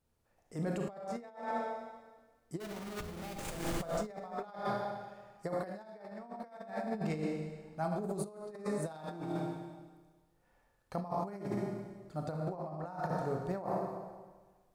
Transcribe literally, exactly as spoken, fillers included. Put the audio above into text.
Imetupatia yeye mwenyewe binafsi, imetupatia mamlaka ya kukanyaga nyoka na nge na nguvu zote za adui. Kama kweli tunatambua mamlaka tuliyopewa,